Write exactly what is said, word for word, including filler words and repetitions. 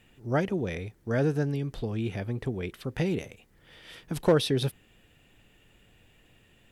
right away rather than the employee having to wait for payday. Of course, there's a